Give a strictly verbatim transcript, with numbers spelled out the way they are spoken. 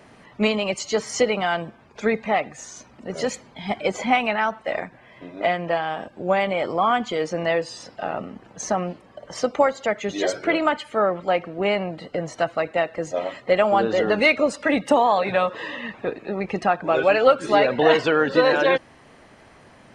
meaning it's just sitting on three pegs. It's right. just, it's hanging out there. Mm-hmm. And uh, when it launches, and there's um, some support structures, yeah, just pretty yeah. much for like wind and stuff like that, because uh, they don't want the, the vehicle's pretty tall. You know, we could talk about blizzards. what it looks like. Yeah, blizzards. blizzards. You know,